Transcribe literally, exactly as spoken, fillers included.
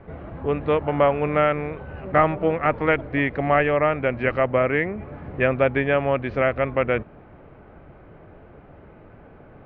untuk pembangunan kampung atlet di Kemayoran dan Jakabaring yang tadinya mau diserahkan pada